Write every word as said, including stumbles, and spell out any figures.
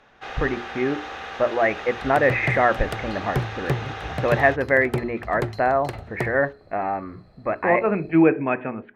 pretty cute, but like it's not as sharp as Kingdom Hearts three. So it has a very unique art style for sure. Um, but well, I, it doesn't do as much on the